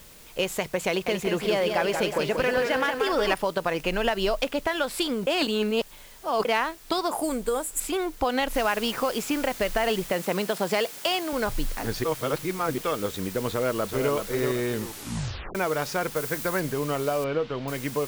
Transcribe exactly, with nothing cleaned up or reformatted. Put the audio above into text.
Es especialista en cirugía de cabeza y cuello. Pero lo llamativo de la foto, para el que no la vio, es que están los cinco, él ahora, todos juntos, sin ponerse barbijo y sin respetar el distanciamiento social en un hospital. Sí, los invitamos a verla, pero eh, van a abrazar perfectamente uno al lado del otro como un equipo de